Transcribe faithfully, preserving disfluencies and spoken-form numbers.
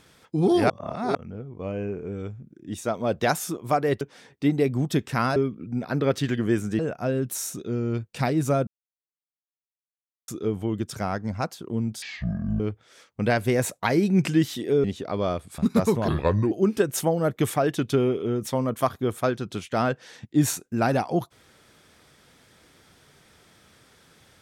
Oh. Ja, ah, ne, weil äh, ich sag mal, das war der, den der gute Karl, ein anderer Titel gewesen, den als äh, Kaiser äh, wohl getragen hat und äh, und da wäre es eigentlich äh, nicht, aber das war unter zweihundert gefaltete, äh, zweihundertfach gefaltete Stahl ist leider auch